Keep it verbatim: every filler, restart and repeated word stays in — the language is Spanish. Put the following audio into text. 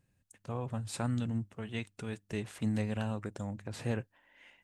Estaba avanzando en un proyecto este fin de grado que tengo que hacer.